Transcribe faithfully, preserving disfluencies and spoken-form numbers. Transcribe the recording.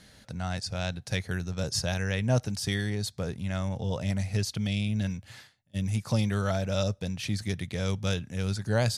the night, so I had to take her to the vet Saturday. Nothing serious, but, you know, a little antihistamine, and, and he cleaned her right up, and she's good to go. But it was aggressive.